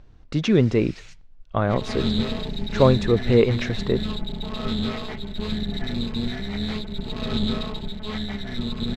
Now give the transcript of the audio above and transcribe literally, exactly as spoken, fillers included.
"Did you indeed?" I answered, trying to appear interested.